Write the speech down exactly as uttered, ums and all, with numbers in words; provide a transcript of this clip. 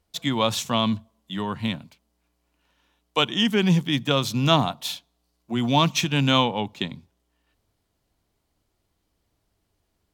rescue us from your hand. But even if he does not, we want you to know, O king,